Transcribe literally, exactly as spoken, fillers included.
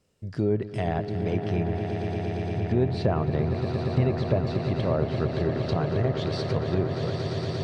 good at making good sounding, inexpensive guitars for a period of time. They actually still do.